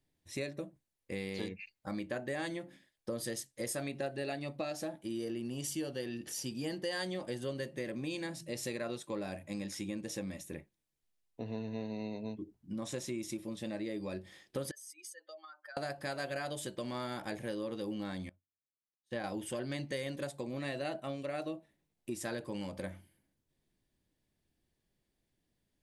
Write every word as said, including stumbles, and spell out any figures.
¿cierto? Sí, Eh, a mitad de año. Entonces, esa mitad del año pasa y el inicio del siguiente año es donde terminas ese grado escolar en el siguiente semestre. ujú, ujú, ujú. No sé si, si funcionaría igual. Entonces, sí se toma, cada, cada grado se toma alrededor de un año. O sea, usualmente entras con una edad a un grado y sales con otra.